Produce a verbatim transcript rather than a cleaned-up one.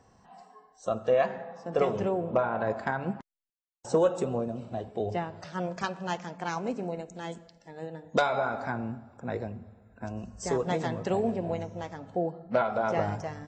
sân té trùng bà đại khăn suốt chỉ mùi nâng này bù dạ khăn khăn này khăn cào mấy chỉ mùi nâng này khăn lư nâng bà bà khăn này khăn khăn suốt này khăn trúng chỉ mùi nâng này khăn bù bà bà bà